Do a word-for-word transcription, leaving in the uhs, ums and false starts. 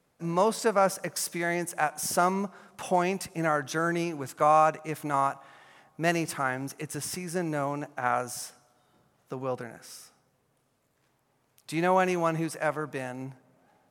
most of us experience at some point in our journey with God, if not many times. It's a season known as the wilderness. Do you know anyone who's ever been